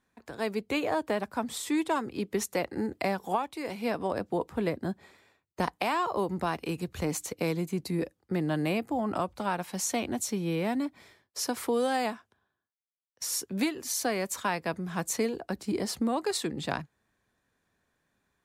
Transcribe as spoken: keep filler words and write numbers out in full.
revideret, da der kom sygdom i bestanden af rådyr her, hvor jeg bor på landet. Der er åbenbart ikke plads til alle de dyr, men når naboen opdrætter fasaner til jægerne, så fodrer jeg vildt, så jeg trækker dem hertil, og de er smukke, synes jeg.